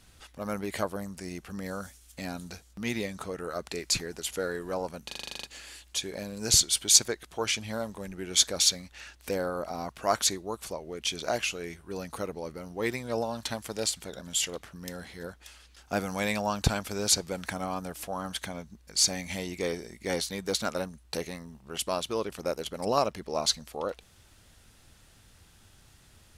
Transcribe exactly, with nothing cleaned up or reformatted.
but I'm going to be covering the Premiere and Media Encoder updates here that's very relevant to, and in this specific portion here I'm going to be discussing their uh, proxy workflow, which is actually really incredible. I've been waiting a long time for this. In fact, I'm going to start up Premiere here. I've been waiting a long time for this. I've been kind of on their forums kind of saying, hey, you guys, you guys need this. Not that I'm taking responsibility for that. There's been a lot of people asking for it.